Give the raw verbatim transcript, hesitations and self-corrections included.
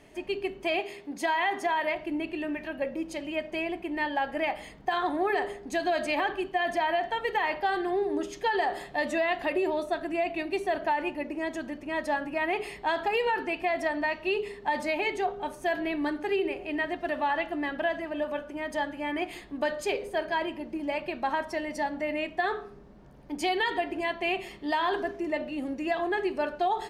कि कित्थे जाया जा रहा है, किन्ने किलोमीटर गड्डी चली है, तेल किन्ना लग रहा है। तो हुण जदों अजिहा कीता जा रहा है तो विधायकों नूं मुश्किल जो है खड़ी हो सकती है, क्योंकि सरकारी गड्डियां जो दित्तियां जांदियां ने कई बार देखा जाता है कि अजिहे जो अफसर ने, मंत्री ने, इन्हां दे परिवारक मैंबरां दे वल्लों वरतियां जांदियां ने, बच्चे सरकारी गड्डी लैके बाहर चले जाते हैं। तो जिन्हां गड्डियां ते लाल बत्ती लगी हुंदी है उन्हां दी वरतों